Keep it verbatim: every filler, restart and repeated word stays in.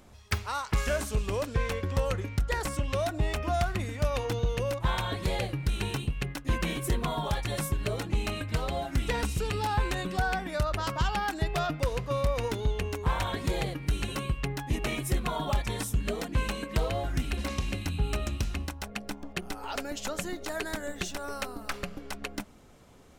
Ah, Jésù ló ní glory, Jésù ló ní glory o. Ayé mi, ibi tí mo wà Jésù ló ní glory. Jésù ló ní glory o, bàbá ló ní gbogbo. Ayé mi, ibi tí mo wà Jésù ló ní glory. I'm a chosen generation.